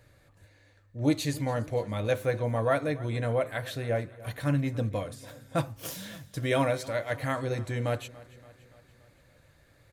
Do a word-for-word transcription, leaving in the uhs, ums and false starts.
Which is more important, my left leg or my right leg? Well, you know what? Actually, I, I kind of need them both. To be honest, I, I can't really do much